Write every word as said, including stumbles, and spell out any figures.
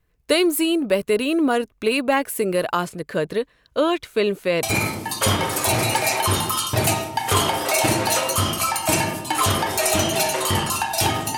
تٔمۍ زیٖنۍ بہترین مرد پلے بیک سنگر آسنہٕ خٲطرٕ ٲٹھ فلم فیئر